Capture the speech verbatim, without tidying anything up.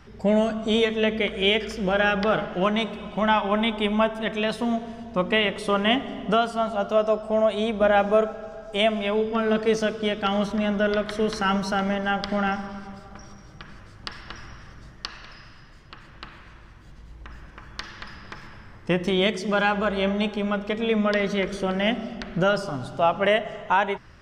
ખૂણો ई એટલે કે x બરાબર ઓની ખૂણા ઓની કિંમત એટલે શું તો કે એકસો દસ અંશ અથવા તો ખૂણો ई બરાબર m એવું પણ લખી શકીએ કૌંસની અંદર લખશું સામસામેના ખૂણા તેથી x બરાબર m ની કિંમત કેટલી મળે છે એકસો દસ અંશ તો આપણે આ રીતે